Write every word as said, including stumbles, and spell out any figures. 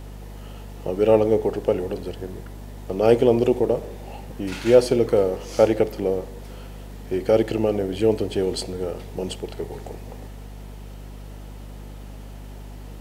విరాళంగా కోటి రూపాయలు ఇవ్వడం జరిగింది. నాయకులందరూ కూడా ఈ క్రియాశీలక కార్యకర్తల ఈ కార్యక్రమాన్ని విజయవంతం చేయవలసిందిగా మనస్ఫూర్తిగా కోరుకుంటున్నాను.